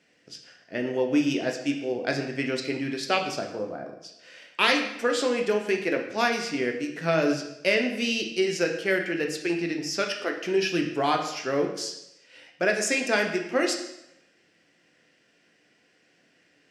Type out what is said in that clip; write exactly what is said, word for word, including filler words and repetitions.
and what we as people, as individuals, can do to stop the cycle of violence. I personally don't think it applies here because envy is a character that's painted in such cartoonishly broad strokes, but at the same time, the person